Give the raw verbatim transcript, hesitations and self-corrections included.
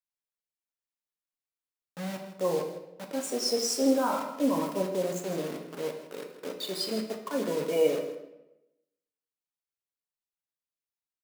えーっと、私出身が、今は東京に住んでるんですけど、えーっと、出身北海道で、